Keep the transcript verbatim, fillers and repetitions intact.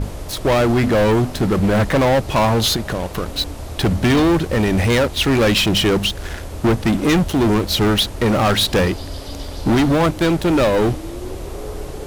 That's why we go to the Mackinac Policy Conference, to build and enhance relationships with the influencers in our state. We want them to know